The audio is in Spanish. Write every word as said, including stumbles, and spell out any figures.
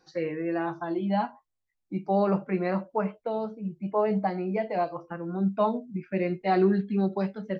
de la salida, tipo los primeros puestos y tipo ventanilla te va a costar un montón, diferente al último puesto ser